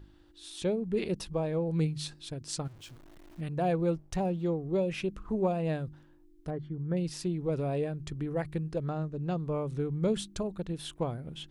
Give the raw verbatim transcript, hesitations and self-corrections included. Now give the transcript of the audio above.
"So be it by all means," said Sancho, "and I will tell your worship who I am, that you may see whether I am to be reckoned among the number of the most talkative squires.